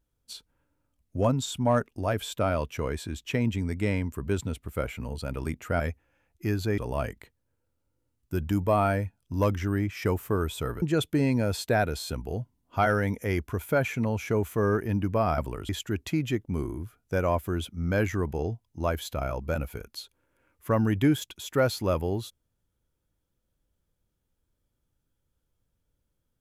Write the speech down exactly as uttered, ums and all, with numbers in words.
One smart lifestyle choice is changing the game for business professionals and elite travel is a alike. The Dubai luxury chauffeur service. Just being a status symbol, hiring a professional chauffeur in Dubai travelers, a strategic move that offers measurable lifestyle benefits. From reduced stress levels